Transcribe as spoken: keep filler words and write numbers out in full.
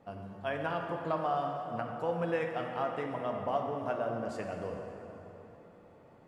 ay naproklama ng COMELEC ang ating mga bagong halal na senador.